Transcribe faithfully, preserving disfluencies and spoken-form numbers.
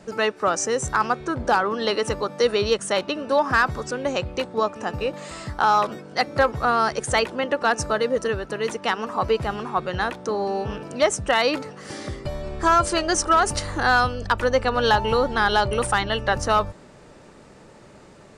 By process. আমার তো দারুণ লেগেছে করতে, ভেরি এক্সাইটিং। দো হ্যাঁ প্রচণ্ড হেকটিক ওয়ার্ক থাকে, একটা এক্সাইটমেন্টও কাজ করে ভেতরে ভেতরে যে কেমন হবে কেমন হবে না। তো ইয়েস ট্রাইড, হ্যাঁ ফিঙ্গার্স ক্রসড। আপনাদের কেমন লাগলো না লাগলো ফাইনাল টাচ আপ